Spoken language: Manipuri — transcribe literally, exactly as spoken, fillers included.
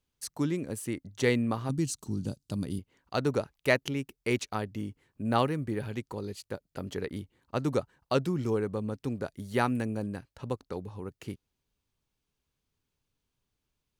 ꯁ꯭ꯀꯨꯂꯤꯡ ꯑꯁꯤ ꯖꯩꯟ ꯃꯍꯥꯚꯤꯔ ꯁ꯭ꯀꯨꯜꯗ ꯇꯝꯃꯛꯏ ꯑꯗꯨꯒ ꯀꯦꯊꯂꯤꯛ ꯑꯩꯆ ꯑꯥꯔ ꯗꯤ ꯅꯥꯎꯔꯦꯝ ꯕꯤꯔꯍꯔꯤ ꯀꯣꯂꯦꯖꯇ ꯇꯝꯖꯔꯛꯏ ꯑꯗꯨꯒ ꯑꯗꯨ ꯂꯣꯏꯔꯕ ꯃꯇꯨꯡꯗ ꯌꯥꯝꯅ ꯉꯟꯅ ꯊꯕꯛ ꯇꯧꯕ ꯍꯧꯔꯛꯈꯤ꯫